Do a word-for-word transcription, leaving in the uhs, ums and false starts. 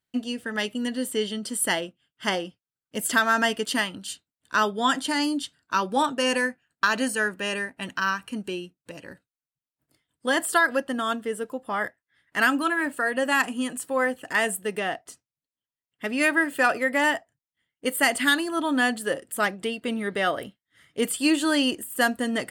Thank you for making the decision to say, hey, it's time I make a change. I want change. I want better. I deserve better, and I can be better. Let's start with the non-physical part, and I'm going to refer to that henceforth as the gut. Have you ever felt your gut? It's that tiny little nudge that's like deep in your belly. It's usually something that